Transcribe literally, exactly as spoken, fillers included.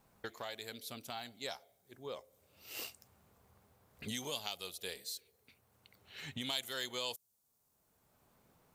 cry to him sometime? Yeah, it will. You will have those days. You might very well